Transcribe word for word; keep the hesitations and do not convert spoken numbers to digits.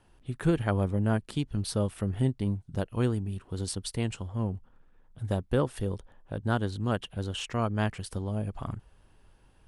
He could, however, not keep himself from hinting that Oileymead was a substantial home, and that Belfield had not as much as a straw mattress to lie upon.